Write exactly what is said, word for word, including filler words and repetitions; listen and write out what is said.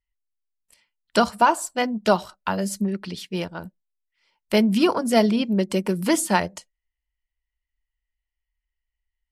Doch was, wenn doch alles möglich wäre? Wenn wir unser Leben mit der Gewissheit